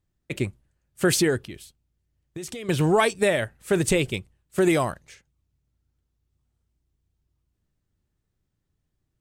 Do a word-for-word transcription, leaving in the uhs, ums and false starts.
taking for Syracuse. This game is right there for the taking for the Orange.